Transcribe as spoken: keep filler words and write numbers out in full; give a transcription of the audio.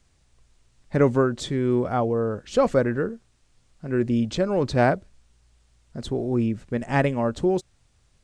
head over to our shelf editor under the General tab. That's what we've been adding our tools.